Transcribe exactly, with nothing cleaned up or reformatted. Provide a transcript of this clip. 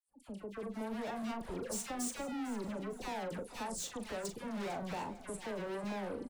think it would have made you unhappy if some sudden need had required that Cass should go to India and back before they were married.